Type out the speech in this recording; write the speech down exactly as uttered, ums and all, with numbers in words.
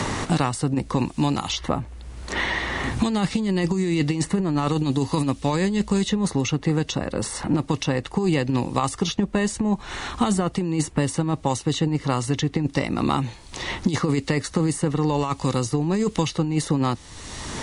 rasadnikom monaštva. Monahinje neguju jedinstveno narodno duhovno pojanje koje ćemo slušati večeras. Na početku jednu vaskršnju pesmu, a zatim niz pesama posvećenih različitim temama. Njihovi tekstovi se vrlo lako razumeju, pošto nisu na